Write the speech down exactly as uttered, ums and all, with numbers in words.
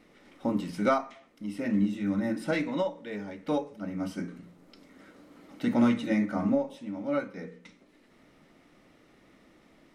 本日がにせんにじゅうよねん最後の礼拝となります。本当にこのいちねんかんも主に守られて